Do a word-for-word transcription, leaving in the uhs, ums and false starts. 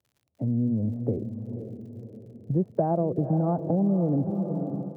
and Union states. This battle is not only an